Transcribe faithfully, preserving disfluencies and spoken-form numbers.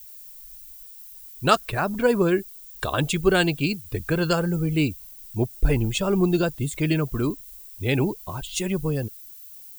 నా cab driver కాంచీపురానికి దగ్గర దారిలో వెళ్లి ముప్పై నిమిషాలు ముందుగా తీసుకెళ్లినప్పుడు నేను ఆశ్చర్యపోయాను!